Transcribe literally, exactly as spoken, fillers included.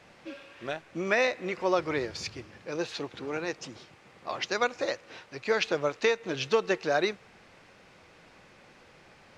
me Nikola Gruevskin edhe strukturën e tij. Është e vërtet. Dhe kjo është e vërtet në çdo deklarim